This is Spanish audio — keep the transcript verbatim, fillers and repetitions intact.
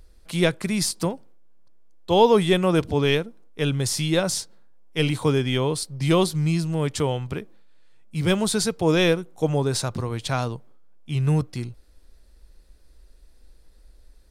aquí a Cristo, todo lleno de poder, el Mesías, el Hijo de Dios, Dios mismo hecho hombre, y vemos ese poder como desaprovechado, inútil.